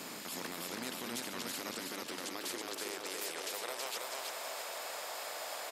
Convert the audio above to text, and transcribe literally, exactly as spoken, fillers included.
Jornada de miércoles que nos dejará temperaturas máximas de dieciocho grados.